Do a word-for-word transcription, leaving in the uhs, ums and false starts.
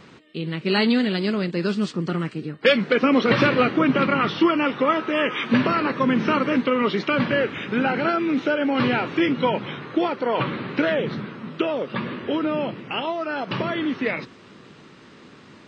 En aquel año, en el año noventa y dos, nos contaron aquello. Empezamos a echar la cuenta atrás, suena el cohete, van a comenzar dentro de unos instantes la gran ceremonia. Cinco, cuatro, tres, dos, uno, ahora va a iniciar.